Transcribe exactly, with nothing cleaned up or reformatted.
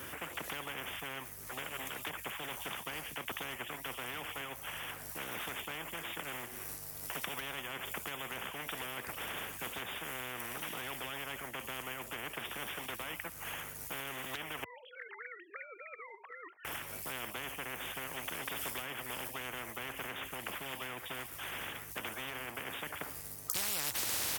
vertellen is uh, een, een dichte volgende gemeente. Dat betekent ook dat er heel veel uh, versteend is. En we proberen juist de kapellen weer groen te maken. Dat is um, heel belangrijk, omdat daarmee ook de hittestress in de wijken um, minder wordt. Nou ja, beter is uh, om te, in te verblijven, maar ook weer uh, beter is voor bijvoorbeeld uh, de dieren en de insecten. Ja, ja.